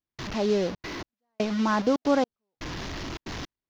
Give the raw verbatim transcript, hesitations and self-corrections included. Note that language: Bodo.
थायो। जाय मादु गराय